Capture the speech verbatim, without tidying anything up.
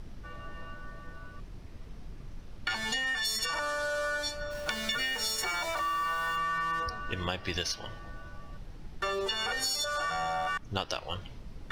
It might be this one. Not that one.